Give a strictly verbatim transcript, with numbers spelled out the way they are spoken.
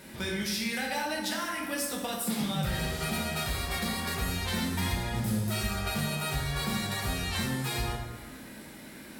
per riuscire a galleggiare in questo pazzo mare.